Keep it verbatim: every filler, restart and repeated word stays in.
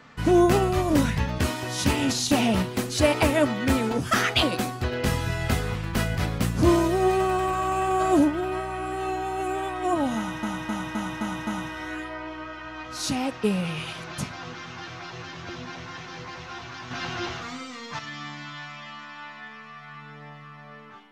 Ooh, share, share, share milk honey. Ooh, share it.